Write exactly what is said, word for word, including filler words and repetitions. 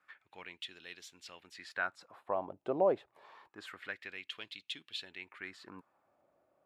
according to the latest insolvency stats from Deloitte. This reflected a twenty-two percent increase in